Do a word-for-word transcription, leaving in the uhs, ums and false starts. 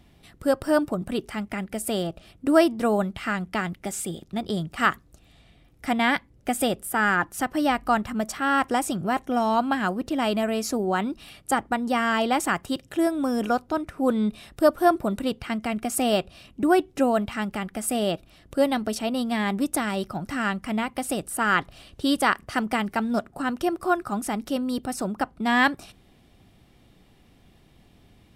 เพื่อเพิ่มผลผลิตทางการเกษตรด้วยโดรนทางการเกษตรนั่นเองค่ะคณะเกษตรศาสตร์ทรัพยากรธรรมชาติและสิ่งแวดล้อมมหาวิทยาลัยนเรศวรจัดบรรยายและสาธิตเครื่องมือลดต้นทุนเพื่อเพิ่มผลผลิตทางการเกษตรด้วยโดรนทางการเกษตรเพื่อนำไปใช้ในงานวิจัยของทางคณะเกษตรศาสตร์ที่จะทำการกำหนดความเข้มข้นของสารเคมีผสมกับน้ำ